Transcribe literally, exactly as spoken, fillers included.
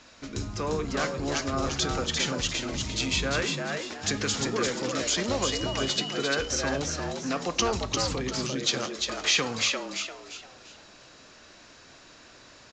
To jak można czytać książki dzisiaj, czy też w ogóle jak można przyjmować te treści, które są na początku swojego życia książki.